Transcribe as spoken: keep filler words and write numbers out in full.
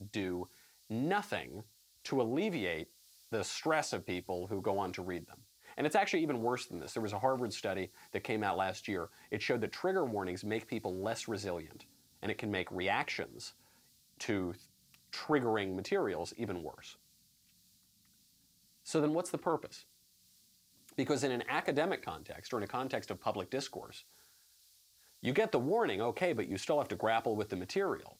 do nothing to alleviate the stress of people who go on to read them. And it's actually even worse than this. There was a Harvard study that came out last year. It showed that trigger warnings make people less resilient, and it can make reactions to triggering materials even worse. So then what's the purpose? Because in an academic context, or in a context of public discourse, you get the warning, okay, but you still have to grapple with the material.